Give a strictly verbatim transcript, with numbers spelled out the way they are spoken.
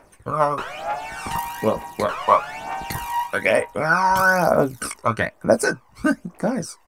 Well, well, well. Okay. Okay, that's it. Guys.